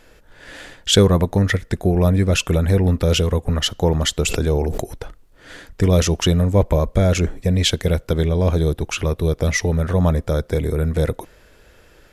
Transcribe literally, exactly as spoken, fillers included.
Seuraava konsertti kuullaan Jyväskylän helluntaiseurakunnassa kolmastoista joulukuuta. Tilaisuuksiin on vapaa pääsy ja niissä kerättävillä lahjoituksilla tuetaan Suomen romanitaiteilijoiden verkot.